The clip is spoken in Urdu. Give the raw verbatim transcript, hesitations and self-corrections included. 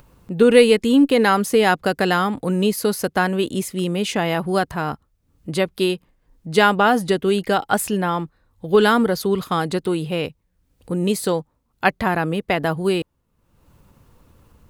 درِ یتیم کے نام سے آپ کا کلام انیس سو ستانوے عیسوی میں شائع ہوا تھا جبکہ جانباز جتوئی کا اصل نام غلام رسول خاں جتوئی ہے انیس سو اٹھارہ میں پیدا ہوئے۔